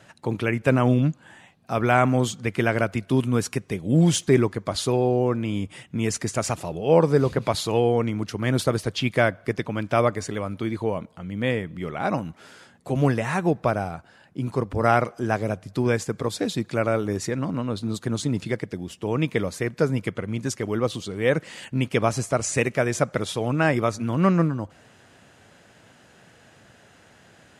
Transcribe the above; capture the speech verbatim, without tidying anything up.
con Clarita Nahum, hablábamos de que la gratitud no es que te guste lo que pasó, ni, ni es que estás a favor de lo que pasó, ni mucho menos. Estaba esta chica que te comentaba que se levantó y dijo, a, a mí me violaron. ¿Cómo le hago para incorporar la gratitud a este proceso? Y Clara le decía, no, no, no, es, no, es que no significa que te gustó, ni que lo aceptas, ni que permites que vuelva a suceder, ni que vas a estar cerca de esa persona y vas... No, no, no, no, no.